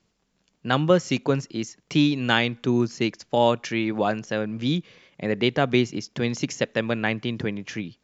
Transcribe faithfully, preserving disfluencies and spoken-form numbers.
number sequence is T nine two six four three one seven V and the database is twenty six September nineteen twenty three